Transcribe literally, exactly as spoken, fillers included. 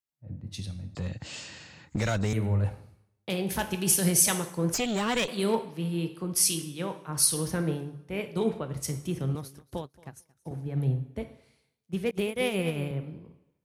è decisamente gradevole. E infatti, visto che siamo a consigliare, io vi consiglio assolutamente, dopo aver sentito il nostro podcast ovviamente, di vedere